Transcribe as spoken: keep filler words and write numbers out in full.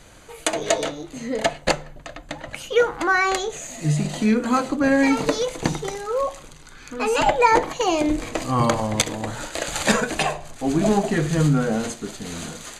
Cute mice. Is he cute, Huckleberry? And he's cute. And I love him. Oh. Well, we won't give him the aspartame then.